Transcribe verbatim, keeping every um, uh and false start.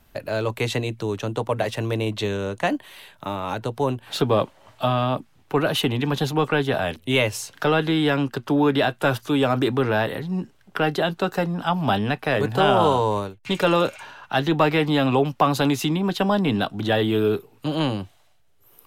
uh, location itu, contoh production manager kan, uh, ataupun sebab uh, production ni dia macam sebuah kerajaan. Yes. Kalau ada yang ketua di atas tu yang ambil berat, kerajaan tu akan aman lah kan. Betul. Ha. Ni kalau ada bahagian yang lompang sana sini, macam mana nak berjaya? Mm-mm.